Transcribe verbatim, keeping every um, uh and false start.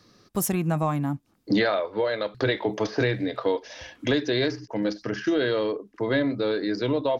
posredna vojna? Ja, vojna preko posrednikov. Glejte, jaz, ko me sprašujejo, povem, da je zelo dobro